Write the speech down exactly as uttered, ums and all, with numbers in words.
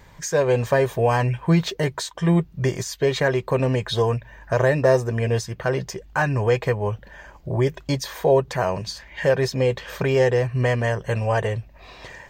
seven five one, which exclude the special economic zone, renders the municipality unworkable with its four towns, Harrismith, Vrede, Memel, and Warden.